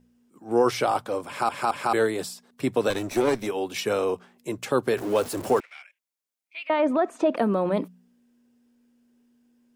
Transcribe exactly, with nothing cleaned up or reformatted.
Rorschach of how, how, how various people that enjoyed the old show interpret what's important about it. Hey guys, let's take a moment